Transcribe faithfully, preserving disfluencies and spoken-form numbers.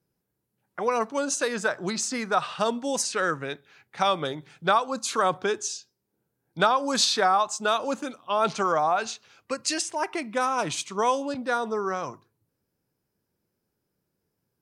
And what I want to say is that we see the humble servant coming, not with trumpets, not with shouts, not with an entourage, but just like a guy strolling down the road.